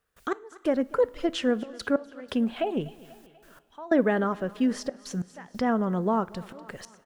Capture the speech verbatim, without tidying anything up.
I must get a good picture of those girls raking hay. Polly ran off a few steps and sat down on a log to focus.